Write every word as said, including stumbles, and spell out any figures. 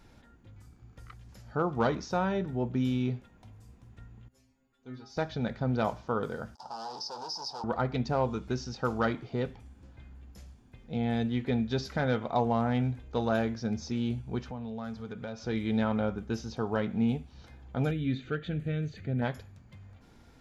her right side will be, there's a section that comes out further. Alright, so this is her, I can tell that this is her right hip, and you can just kind of align the legs and see which one aligns with it best, so you now know that this is her right knee. I'm going to use friction pins to connect